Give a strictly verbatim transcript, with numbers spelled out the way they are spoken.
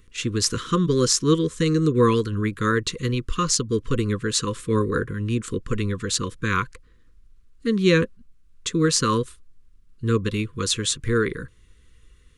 She was the humblest little thing in the world in regard to any possible putting of herself forward or needful putting of herself back, and yet, to herself, nobody was her superior.